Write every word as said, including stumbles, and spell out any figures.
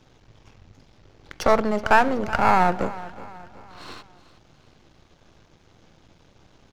Черный камень Каабы.